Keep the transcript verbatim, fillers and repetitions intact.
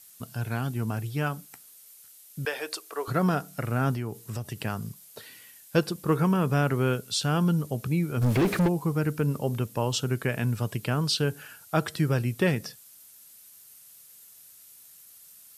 Radio Maria bij het programma Radio Vaticaan. Het programma waar we samen opnieuw een blik mogen werpen op de pauselijke en Vaticaanse actualiteit.